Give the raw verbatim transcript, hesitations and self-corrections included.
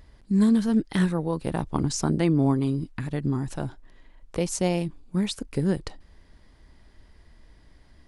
"None of them ever will get up on a Sunday morning," added Martha. "They say, 'Where's the good?'"